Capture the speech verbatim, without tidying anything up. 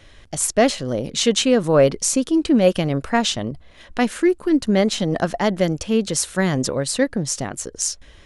Especially should she avoid seeking to make an impression by frequent mention of advantageous friends or circumstances.